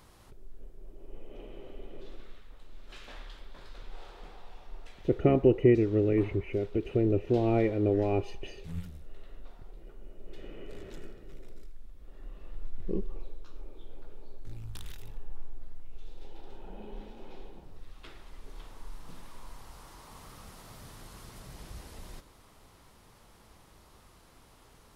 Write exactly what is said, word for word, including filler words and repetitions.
It's a complicated relationship between the fly and the wasps. Oop.